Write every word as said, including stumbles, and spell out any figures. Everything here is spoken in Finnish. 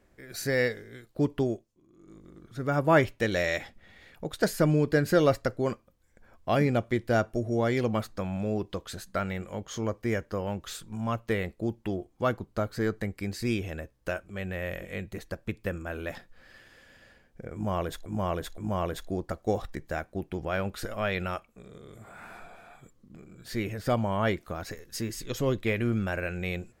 se kutu, se vähän vaihtelee. Onko tässä muuten sellaista, kun aina pitää puhua ilmastonmuutoksesta, niin onko sulla tietoa, onko mateen kutu, vaikuttaako se jotenkin siihen, että menee entistä pitemmälle maalis- maalis- maaliskuuta kohti tämä kutu, vai onko se aina siihen samaan aikaan? Se, siis jos oikein ymmärrän, niin